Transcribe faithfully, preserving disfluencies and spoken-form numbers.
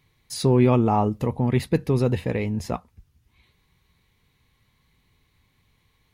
So io all'altro, con rispettosa deferenza.